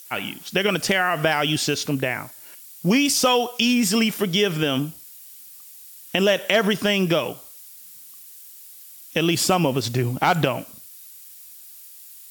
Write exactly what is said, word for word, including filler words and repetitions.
values. They're going to tear our value system down. We so easily forgive them and let everything go. At least some of us do. I don't.